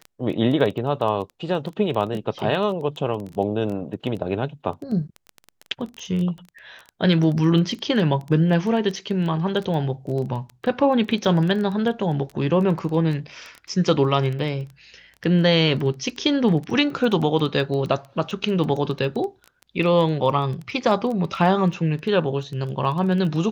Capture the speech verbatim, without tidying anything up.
좀 일리가 있긴 하다. 피자는 토핑이 많으니까 그치? 다양한 것처럼 먹는 느낌이 나긴 하겠다. 응, 그치. 아니, 뭐, 물론 치킨을 막 맨날 후라이드 치킨만 한 달 동안 먹고, 막, 페퍼로니 피자만 맨날 한 달 동안 먹고, 이러면 그거는 진짜 논란인데. 근데 뭐, 치킨도 뭐, 뿌링클도 먹어도 되고, 나, 나초킹도 먹어도 되고, 이런 거랑 피자도 뭐, 다양한 종류의 피자 먹을 수 있는 거랑 하면은 무조건